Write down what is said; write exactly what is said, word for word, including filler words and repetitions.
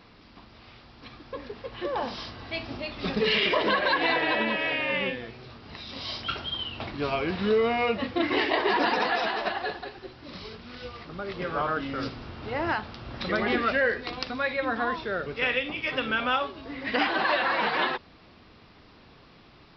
Take some pictures. Yeah, Adrian! Somebody give her her shirt. Yeah. Somebody give her shirt. Somebody give her her shirt. Yeah, didn't you get the memo?